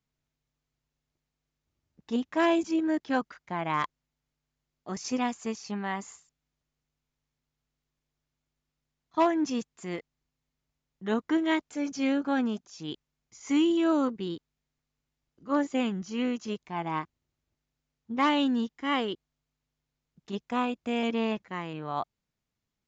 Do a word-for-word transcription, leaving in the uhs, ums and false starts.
議会事務局からお知らせします。本日、ろくがつじゅうごにち水曜日ごぜんじゅうじからだいにかい議会定例会を